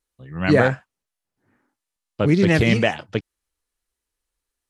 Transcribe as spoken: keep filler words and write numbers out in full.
Remember? Yeah. But, we didn't but have came either. back. But